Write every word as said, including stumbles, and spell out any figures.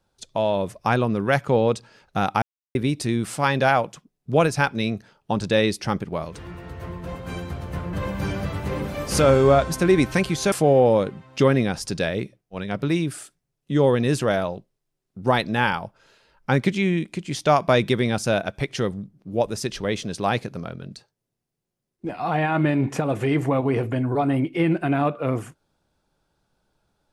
of Isle on the Record, uh, I T V, to find out what is happening on today's Trumpet World. So, uh, Mister Levy, thank you so much for joining us today. Morning. I believe you're in Israel right now. And could you could you start by giving us a, a picture of what the situation is like at the moment? I am in Tel Aviv, where we have been running in and out of